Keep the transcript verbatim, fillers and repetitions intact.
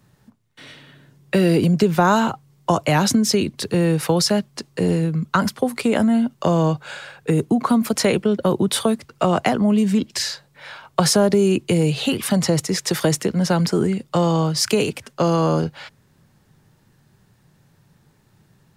Øh, jamen det var og er sådan set øh, fortsat øh, angstprovokerende og øh, ukomfortabelt og utrygt og alt muligt vildt. Og så er det øh, helt fantastisk tilfredsstillende samtidig og skægt og